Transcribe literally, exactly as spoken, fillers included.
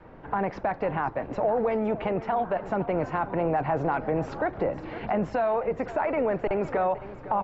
unexpected happens, or when you can tell that something is happening that has not been scripted. And so it's exciting when things go off